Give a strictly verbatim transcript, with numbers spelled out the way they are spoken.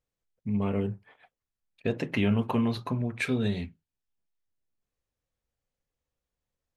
Marvel. Fíjate que yo no conozco mucho de,